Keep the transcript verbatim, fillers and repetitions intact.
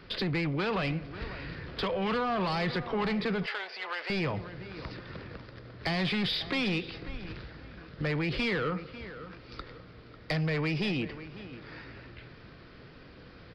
to be willing to order our lives according to the truth you reveal. As you speak, may we hear and may we heed.